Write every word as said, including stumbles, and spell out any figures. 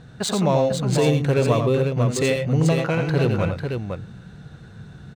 समाव जैन धोरोमाबो मोनसे मुंदांखा धोरोममोन